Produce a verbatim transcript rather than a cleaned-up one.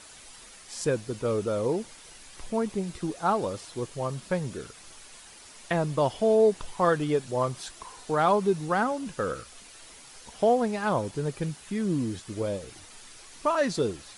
said the Dodo, pointing to Alice with one finger. And the whole party at once crowded round her, calling out in a confused way, "Prizes!